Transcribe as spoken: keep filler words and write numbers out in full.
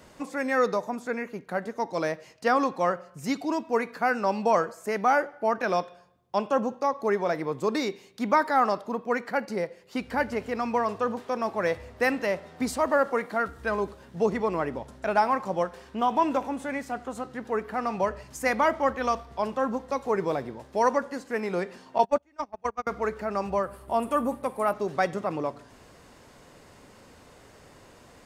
শ্ৰেণী আৰু দশম শ্ৰেণীৰ শিক্ষাৰ্থীসকলে তেওঁলোকৰ যিকোনো পৰীক্ষাৰ নম্বৰ সেবাৰ পৰ্টেলত অন্তৰ্ভুক্ত কৰিব লাগিব যদি কিবা কাৰণত কোনো পৰীক্ষাৰ্থীয়ে শিক্ষাৰ্থীয়ে সেই নম্বৰ অন্তৰ্ভুক্ত নকৰে তেন্তে পিছৰবাৰৰ পৰীক্ষাৰ তেওঁলোক বহিব নোৱাৰিব এটা ডাঙৰ খবৰ নৱম দশম শ্ৰেণীৰ ছাত্ৰ ছাত্ৰীৰ পৰীক্ষাৰ নম্বৰ সেবাৰ পৰ্টেলত অন্তৰ্ভুক্ত কৰিব লাগিব পৰৱৰ্তী শ্ৰেণীলৈ অৱতীৰ্ণ হ'বৰ বাবে পৰীক্ষাৰ নম্বৰ অন্তৰ্ভুক্ত কৰাটো বাধ্যতামূলক